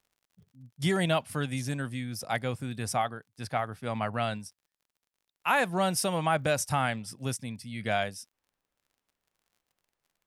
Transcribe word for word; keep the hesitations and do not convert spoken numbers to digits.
gearing up for these interviews, I go through the discography, discography on my runs. I have run some of my best times listening to you guys.